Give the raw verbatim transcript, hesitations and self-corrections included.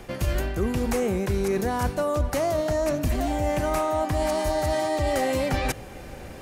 तू मेरी रातों के